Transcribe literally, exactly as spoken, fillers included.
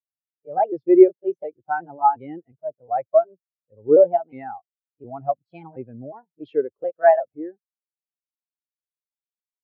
If you like this video, please take the time to log in and click the like button. It'll really help me out. If you want to help the channel even more, be sure to click right up here